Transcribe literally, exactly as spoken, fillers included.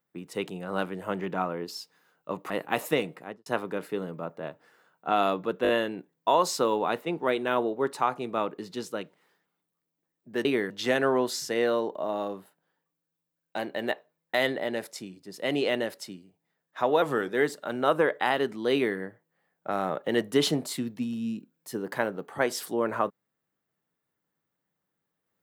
be taking eleven hundred dollars of price. I think. I just have a gut feeling about that. Uh, but then also, I think right now what we're talking about is just like the general sale of an, an, an N F T, just any N F T. However, there's another added layer uh, in addition to the to the kind of the price floor and how